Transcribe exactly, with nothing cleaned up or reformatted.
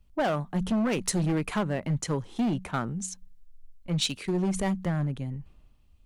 Well, I can wait till you recover until he comes. And she coolly sat down again.